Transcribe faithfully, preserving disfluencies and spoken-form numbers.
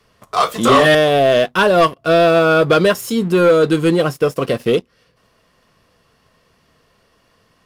Ah putain. Yeah. Alors, euh, bah merci de, de venir à cet instant café.